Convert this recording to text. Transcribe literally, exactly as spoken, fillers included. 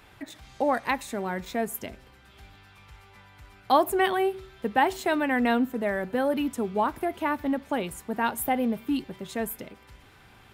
or extra large show stick. Ultimately, the best showmen are known for their ability to walk their calf into place without setting the feet with the show stick.